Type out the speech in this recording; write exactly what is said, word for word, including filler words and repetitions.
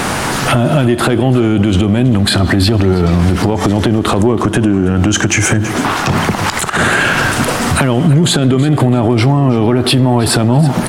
un, un des très grands de, de ce domaine, donc c'est un plaisir de, de pouvoir présenter nos travaux à côté de, de ce que tu fais. Alors nous, c'est un domaine qu'on a rejoint relativement récemment.